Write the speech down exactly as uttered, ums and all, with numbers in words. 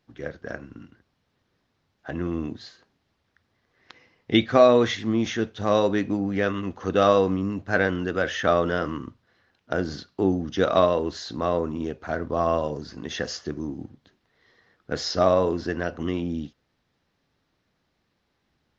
گردن هنوز. ای کاش میشد تا بگویم کدام این پرنده بر شانم از اوج آسمانی پرواز نشسته بود و ساز نغمه‌ای